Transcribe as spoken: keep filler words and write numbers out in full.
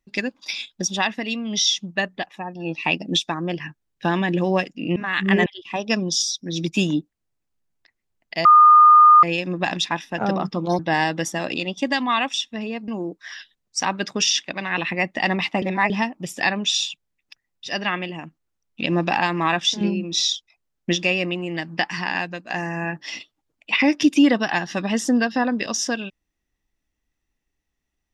كده. بس مش عارفة ليه مش ببدأ فعل الحاجة، مش بعملها. فاهمة اللي هو مع أنا الحاجة مش مش بتيجي. يا إما بقى مش عارفة تبقى اه طبابة بس يعني كده ما اعرفش. فهي بنو ساعات بتخش كمان على حاجات أنا محتاجة أعملها بس أنا مش مش قادرة أعملها. يا إما بقى ما اعرفش ليه مم. مش مش جاية مني إن أبدأها. ببقى حاجات كتيرة بقى، فبحس إن ده فعلا بيأثر